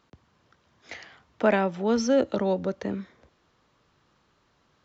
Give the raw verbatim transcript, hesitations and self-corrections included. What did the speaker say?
паровозы роботы